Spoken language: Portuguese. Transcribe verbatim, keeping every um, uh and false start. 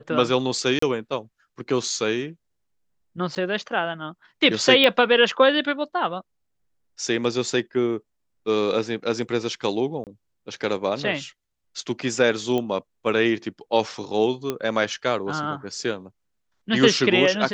Mas ele não saiu então. Porque eu sei. Não saiu da estrada, não. Tipo, eu saía sei... para ver as coisas e depois voltava. Sim, mas eu sei que uh, as, as empresas que alugam as caravanas, sim, se tu quiseres uma para ir tipo off-road, é mais caro, assim, ah. qualquer cena. Não e sei os se seguros, queria, não sei...